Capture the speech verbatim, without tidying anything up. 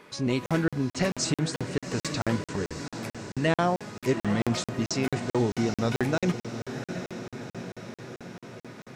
eight hundred ten seems to fit this time frame. Now, it remains to be seen if there will be another nine